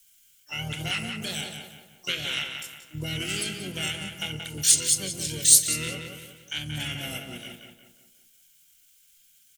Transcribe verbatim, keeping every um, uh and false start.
El Gran Beat varia durant el procés de digestió anaeròbic.